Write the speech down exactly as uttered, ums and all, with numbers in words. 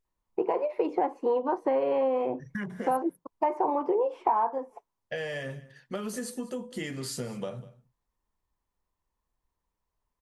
Fica difícil assim, você. Suas músicas são muito nichadas. É, mas você escuta o que no samba?